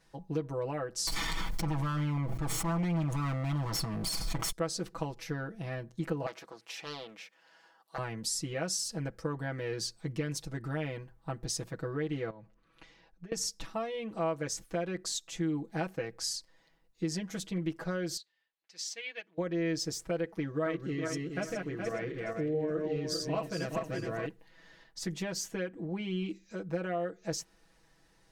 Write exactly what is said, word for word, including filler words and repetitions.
liberal arts, to the valuing performing environmentalisms, expressive culture, and ecological change. I'm C S, and the program is Against the Grain on Pacifica Radio. This tying of aesthetics to ethics is interesting because to say that what is aesthetically right is ethically right, or is often ethically right, suggests that we, uh, that our